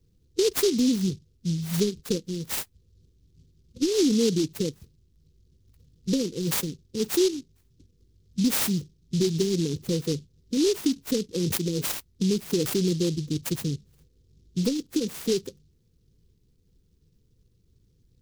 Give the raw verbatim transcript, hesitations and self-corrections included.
Wetin dey even vectors? When you no dey chop, then also I think this is the guide my treasure. I no fit chop until I make sure say nobody go take am. Vectors fake